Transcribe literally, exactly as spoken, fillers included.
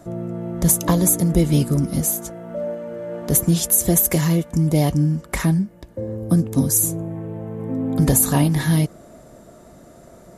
dass alles in Bewegung ist, dass nichts festgehalten werden kann und muss und dass Reinheit